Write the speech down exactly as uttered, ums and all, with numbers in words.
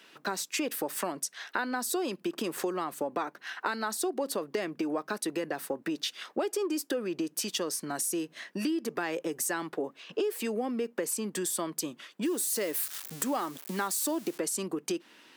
waka straight for front, and na so im pikin follow am for back, and na so both of them dey waka together for beach. Wetin this story dey teach us na say lead by example. If you wan make person do something, you sef do am, na so the person go take